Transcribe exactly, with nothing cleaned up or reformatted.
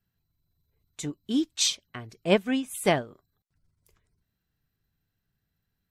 to each and every cell.